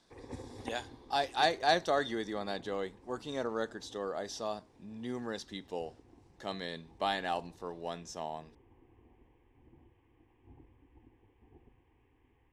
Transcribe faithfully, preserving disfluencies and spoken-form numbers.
Yeah, I, I, I have to argue with you on that, Joey. Working at a record store, I saw numerous people come in, buy an album for one song.